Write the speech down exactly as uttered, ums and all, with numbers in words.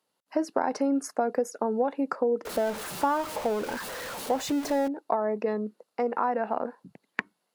His writings focused on what he called the "Far Corner": Washington, Oregon, and Idaho.